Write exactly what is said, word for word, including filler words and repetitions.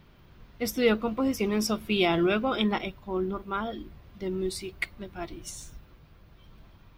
Estudió composición en Sofía, luego en la École Normale de Musique de París.